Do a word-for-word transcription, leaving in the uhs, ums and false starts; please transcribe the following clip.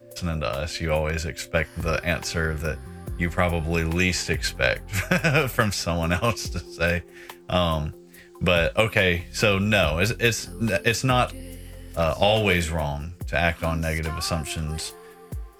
listening to us, you always expect the answer that you probably least expect from someone else to say. Um, but okay, so no, it's it's it's not uh, always wrong to act on negative assumptions.